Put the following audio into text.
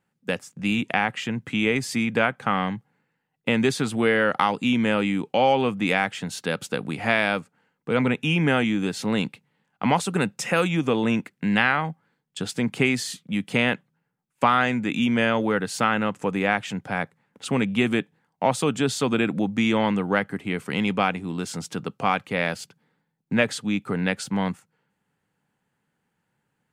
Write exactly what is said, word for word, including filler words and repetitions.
That's the action pac dot com. And this is where I'll email you all of the action steps that we have. But I'm going to email you this link. I'm also going to tell you the link now, just in case you can't find the email where to sign up for the action pack. Just want to give it also just so that it will be on the record here for anybody who listens to the podcast next week or next month.